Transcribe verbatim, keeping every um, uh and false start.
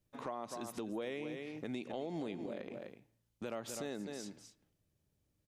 cross is the way and the only way that our sins